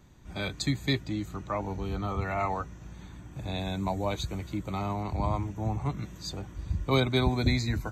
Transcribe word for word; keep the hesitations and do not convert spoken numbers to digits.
at two fifty for probably another hour, and my wife's going to keep an eye on it while I'm going hunting. So it'll be a little bit easier for